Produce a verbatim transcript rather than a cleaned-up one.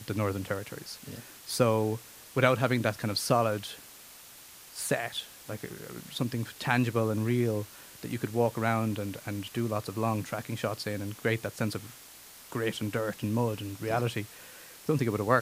the Northern Territories. Yeah. So without having that kind of solid set, like uh, something tangible and real that you could walk around and, and do lots of long tracking shots in and create that sense of grit and dirt and mud and reality, I don't think it would have worked.